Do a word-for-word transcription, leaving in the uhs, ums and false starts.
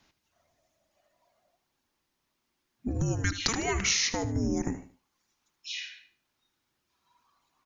мумий тролль шамора.